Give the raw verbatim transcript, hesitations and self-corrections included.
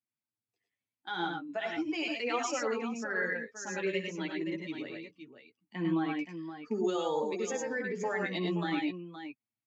Um, but I think they, they also are looking for somebody they can like manipulate and like and like who will, because I've heard before in, in like in like